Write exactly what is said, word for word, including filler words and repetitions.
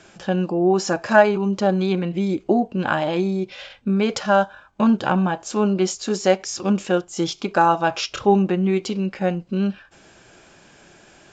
großer kaiunternehmen wie openai meta und amazon bis zu sechsundvierzig gigawatt strom benötigen könnten